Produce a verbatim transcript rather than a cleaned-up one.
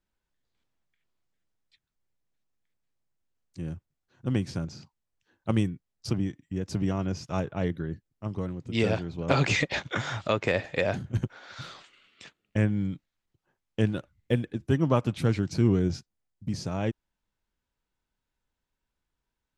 Yeah, that makes sense. I mean, to be yeah, to be honest, I I agree. I'm going with the Yeah. treasure as well. Okay. Okay. Yeah. And and and the thing about the treasure too is besides